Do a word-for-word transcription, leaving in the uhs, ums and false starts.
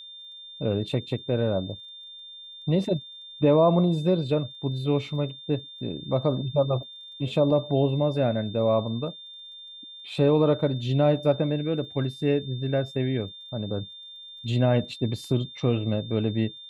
Öyle çekecekler herhalde. Neyse, devamını izleriz canım. Bu dizi hoşuma gitti. Ee, bakalım inşallah inşallah bozmaz yani hani devamında. Şey olarak hani cinayet zaten beni böyle polisiye diziler seviyor. Hani ben cinayet işte bir sır çözme böyle bir